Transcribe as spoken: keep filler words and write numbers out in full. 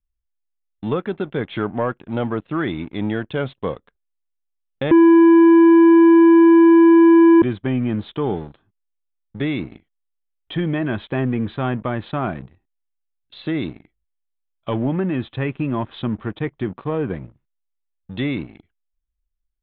Look at the picture marked number three in your test book. A. Is being installed. B. Two men are standing side by side. C. A woman is taking off some protective clothing. D.